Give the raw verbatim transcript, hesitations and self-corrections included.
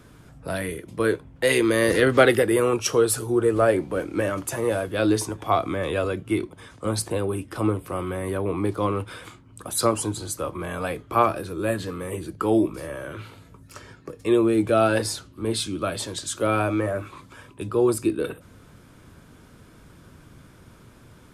Like, but hey, man, everybody got their own choice of who they like. But man, I'm telling y'all, if y'all listen to Pop, man, y'all like get understand where he coming from, man. Y'all won't make all the assumptions and stuff, man. Like, Pop is a legend, man. He's a GOAT, man. But anyway, guys, make sure you like, share, and subscribe, man. The goal is get the